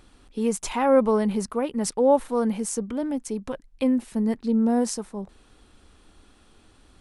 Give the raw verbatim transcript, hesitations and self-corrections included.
He is terrible in his greatness, awful in his sublimity, but infinitely merciful.